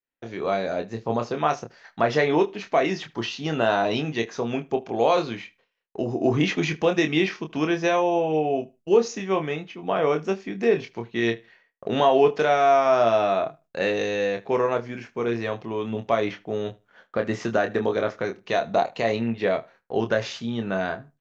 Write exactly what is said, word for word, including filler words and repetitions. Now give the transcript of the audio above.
a, a desinformação em massa. Mas já em outros países, tipo China, Índia, que são muito populosos, o, o risco de pandemias futuras é o, possivelmente o maior desafio deles, porque uma outra é, coronavírus, por exemplo, num país com, com a densidade demográfica que a, da, que a Índia ou da China.